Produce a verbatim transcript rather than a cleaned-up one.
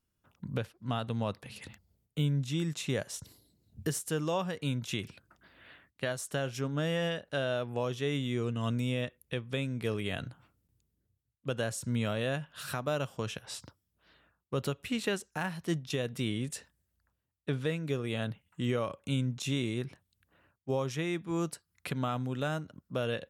به معلومات بگیریم. انجیل چی است؟ اصطلاح انجیل که از ترجمه واژه یونانی اوونگلیون به دست می آید خبر خوش است و تا پیش از عهد جدید اوونگلیون یا انجیل واژه‌ای بود که معمولاً برای